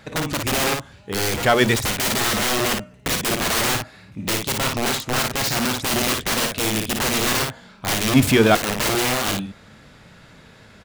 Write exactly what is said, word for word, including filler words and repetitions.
competición eh, cabe destacar de equipos más fuertes a más débiles para que el equipo llegara al inicio de la campaña